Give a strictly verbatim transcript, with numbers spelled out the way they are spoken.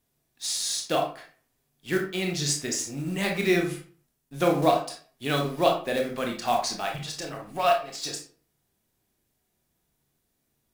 stuck. You're in just this negative, the rut. You know, the rut that everybody talks about. You're just in a rut and it's just